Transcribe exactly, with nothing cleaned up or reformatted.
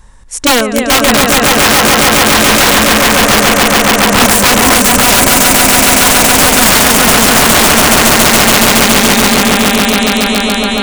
Still, Still. Still.